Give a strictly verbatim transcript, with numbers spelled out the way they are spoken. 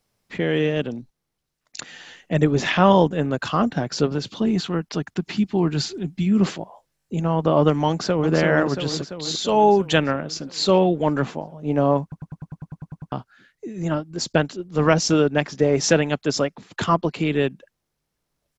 period. And and it was held in the context of this place where it's like the people were just beautiful. You know, the other monks that were there were just like so generous and so wonderful, you know. Uh, you know, spent the rest of the next day setting up this like complicated